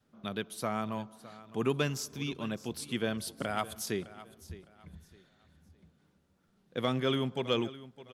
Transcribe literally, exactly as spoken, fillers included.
nadepsáno Podobenství o nepoctivém správci. Evangelium podle